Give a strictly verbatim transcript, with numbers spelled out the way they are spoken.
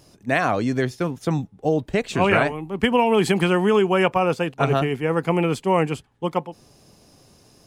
now. You, there's still some old pictures, oh, yeah. right? But people don't really see them because they're really way up out of sight. But uh-huh. if, you, if you ever come into the store and just look up